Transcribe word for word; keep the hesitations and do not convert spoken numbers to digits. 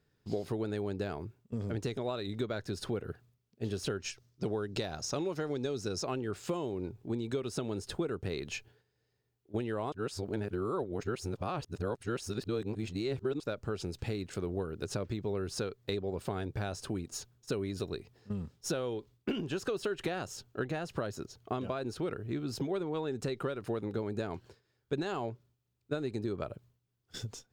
Well, for when they went down. Mm-hmm. I mean, taking a lot of, you go back to his Twitter and just search the word gas. I don't know if everyone knows this. On your phone, when you go to someone's Twitter page, when you're on that person's page for the word. That's how people are so able to find past tweets so easily. Mm. So just go search gas or gas prices on yeah. Biden's Twitter. He was more than willing to take credit for them going down. But now, nothing they can do about it.